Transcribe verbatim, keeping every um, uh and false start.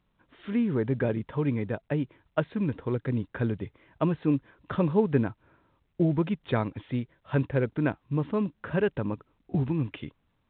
ꯐ꯭ꯔꯤꯋꯦꯗ ꯒꯥꯔꯤ ꯊꯧꯔꯤꯉꯩꯗ ꯑꯩ ꯑꯁꯨꯝꯅ ꯊꯣꯛꯂꯛꯀꯅꯤ ꯈꯜꯂꯨꯗꯦ ꯑꯃꯁꯨꯡ ꯈꯪꯍꯧꯗꯅ ꯎꯕꯒꯤ ꯆꯥꯡ ꯑꯁꯤ ꯍꯟꯊꯔꯛꯇꯨꯅ ꯃꯐꯝ ꯈꯔꯇꯃꯛ ꯎꯕ ꯉꯝꯈꯤ꯫